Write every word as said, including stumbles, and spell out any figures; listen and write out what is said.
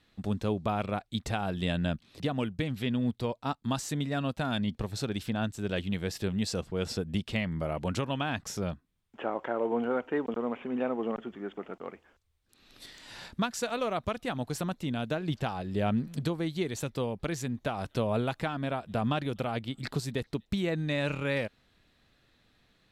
punto u barra Italian. Diamo il benvenuto a Massimiliano Tani, professore di finanza della University of New South Wales di Canberra. Buongiorno Max. Ciao Carlo, buongiorno a te, buongiorno Massimiliano, buongiorno a tutti gli ascoltatori. Max, allora partiamo questa mattina dall'Italia, dove ieri è stato presentato alla Camera da Mario Draghi il cosiddetto P N R R.